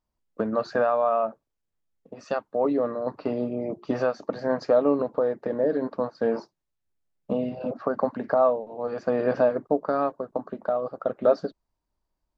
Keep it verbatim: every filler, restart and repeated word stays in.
pues no se daba ese apoyo, ¿no? Que quizás presencial uno puede tener, entonces eh, fue complicado, esa, esa época fue complicado sacar clases.